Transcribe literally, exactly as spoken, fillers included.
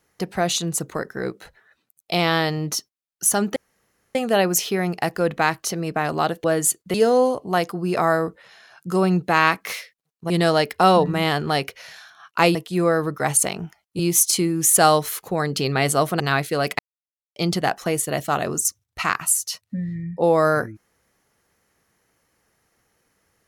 depression support group. And something that I was hearing echoed back to me by a lot of was they feel like we are going back, you know, like, oh mm-hmm. man, like I like you are regressing. I used to self quarantine myself, and now I feel like I'm into that place that I thought I was past, mm-hmm. or